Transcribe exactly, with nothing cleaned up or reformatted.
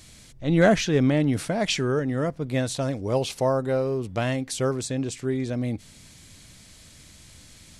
and you're actually a manufacturer, and you're up against, I think, Wells Fargo's, banks, service industries. I mean,